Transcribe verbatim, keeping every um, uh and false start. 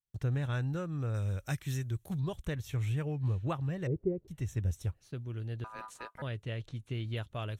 Mer, un homme euh, accusé de coup mortel sur Jérôme Warmel a été acquitté, Sébastien. Ce boulonnet de fête a été acquitté hier par la